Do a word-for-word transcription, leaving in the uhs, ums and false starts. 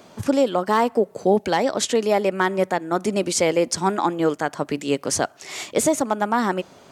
आफूले लगाएको खोपलाई अस्ट्रेलियाले मान्यता नदिने विषयले झन अन्योलता थपिदिएको छ। यसै सम्बन्धमा हामी